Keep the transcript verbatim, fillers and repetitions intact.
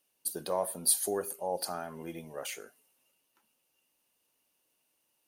He was the Dolphins' fourth all-time leading rusher.